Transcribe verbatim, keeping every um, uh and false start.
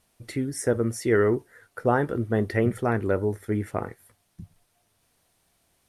two seven zero, climb and maintain flight level three five.